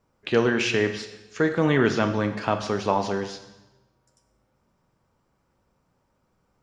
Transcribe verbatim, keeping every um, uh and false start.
circular shapes frequently resembling cups or saucers.